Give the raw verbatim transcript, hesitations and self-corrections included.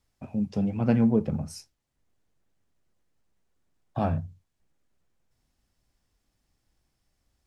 本当に、未だに覚えてます。はい。